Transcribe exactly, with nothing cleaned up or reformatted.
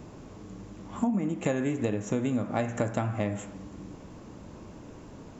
How many calories does a serving of Ice Kachang have?